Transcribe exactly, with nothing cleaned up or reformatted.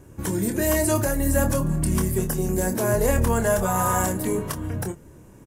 Kulibenzo kaniza pokutive tinga kale pona bantu.